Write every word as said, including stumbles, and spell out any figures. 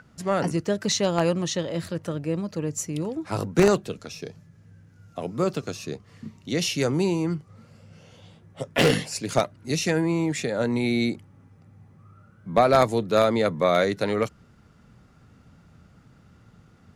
זמן. אז יותר קשה הרעיון מאשר איך לתרגם אותו לציור? הרבה יותר קשה. הרבה יותר קשה. יש ימים, סליחה, יש ימים שאני בא לעבודה מהבית, אני הולך